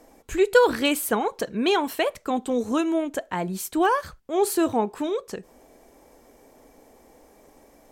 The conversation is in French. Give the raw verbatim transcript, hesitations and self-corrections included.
plutôt récente, mais en fait, quand on remonte à l'histoire, on se rend compte